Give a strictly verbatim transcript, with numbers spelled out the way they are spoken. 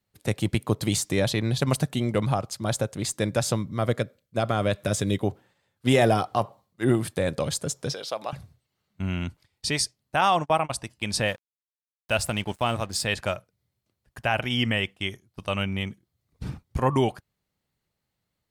teki pikku twistiä sinne, semmoista Kingdom Hearts-maista twistiä, niin tässä on, mä veikkaan, nämä vettää se niinku vielä yhteentoista sitten se sama. Mm. Siis tää on varmastikin se, tästä niinku Final Fantasy seitsemän, tää remake, tota noin niin, produkt,